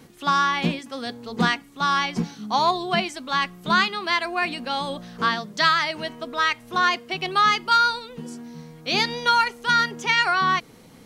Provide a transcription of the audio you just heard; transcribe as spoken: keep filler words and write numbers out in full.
flies, the little black flies. Always a black fly, no matter where you go. I'll die with the black fly picking my bones in North Ontario.